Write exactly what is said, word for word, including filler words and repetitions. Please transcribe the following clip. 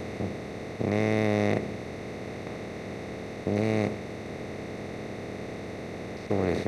ね、そうです